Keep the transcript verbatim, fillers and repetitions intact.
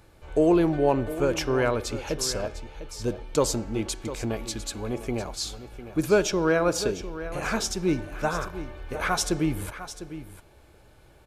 all-in-one virtual reality headset that doesn't need to be connected to anything else. With virtual reality, it has to be that. It has to be